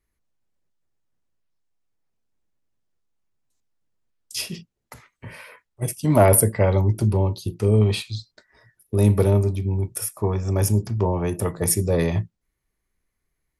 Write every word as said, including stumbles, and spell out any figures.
Mas que massa, cara. Muito bom aqui. Tô lembrando de muitas coisas, mas muito bom, velho, trocar essa ideia.